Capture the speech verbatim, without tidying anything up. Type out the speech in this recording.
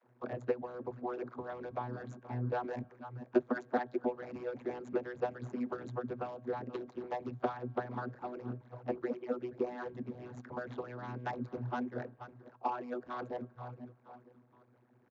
as they were before the coronavirus pandemic. The first practical radio transmitters and receivers were developed around eighteen ninety-five by Marconi, and radio began to be used commercially around nineteen hundred. Audio content